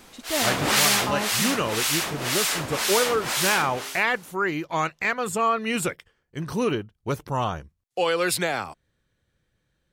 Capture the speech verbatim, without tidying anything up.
I just wanted to let you know that you can listen to Oilers Now ad-free on Amazon Music, included with Prime. Oilers Now.